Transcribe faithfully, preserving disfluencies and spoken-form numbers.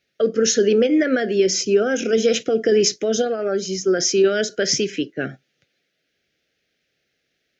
El procediment de mediació es regeix pel que disposa la legislació específica.